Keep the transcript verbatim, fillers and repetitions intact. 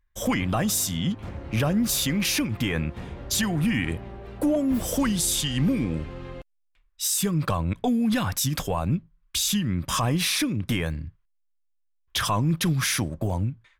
会来袭，燃情盛典，九月光辉启幕。香港欧亚集团品牌盛典，常州曙光